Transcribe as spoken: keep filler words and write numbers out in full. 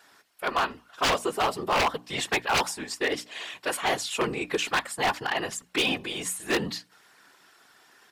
wenn man raus ist aus dem Bauch, die schmeckt auch süßlich. Das heißt, schon die Geschmacksnerven eines Babys sind